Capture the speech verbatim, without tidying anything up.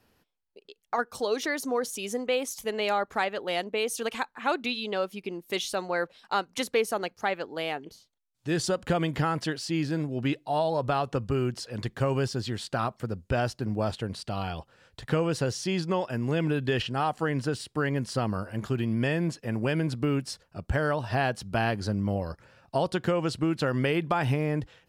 are closures more season-based than they are private land-based? Or like, how, how do you know if you can fish somewhere um, just based on like private land? This upcoming concert season will be all about the boots, and Tecovas is your stop for the best in Western style. Tecovas has seasonal and limited edition offerings this spring and summer, including men's and women's boots, apparel, hats, bags, and more. All Tecovas boots are made by hand